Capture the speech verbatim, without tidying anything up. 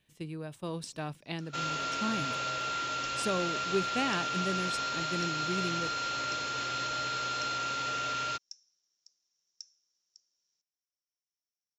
the U F O stuff and the Bermuda Triangle. So with that, and then there's, I've been reading with